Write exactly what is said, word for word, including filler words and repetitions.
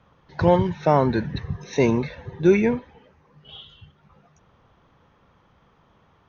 Confounded thing, do you?